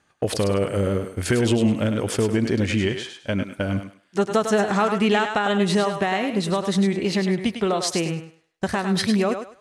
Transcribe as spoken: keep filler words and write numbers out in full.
of er uh, veel zon en of veel windenergie is. En, uh, dat dat uh, houden die laadpalen nu zelf bij. Dus wat is, nu, is er nu piekbelasting? Dan gaan we misschien die ook